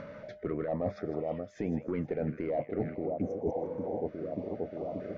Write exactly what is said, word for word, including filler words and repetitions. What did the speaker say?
Programas, programas se encuentran teatro.